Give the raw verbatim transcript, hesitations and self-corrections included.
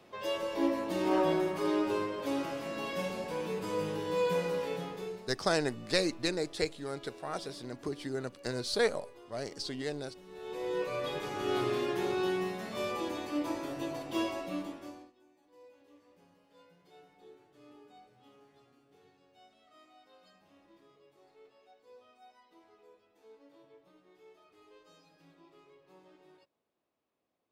They climb the gate, then they take you into processing and put you in a, in a cell, right? So you're in this.